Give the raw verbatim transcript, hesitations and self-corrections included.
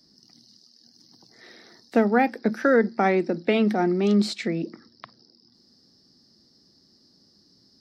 The wreck occurred by the bank on Main Street.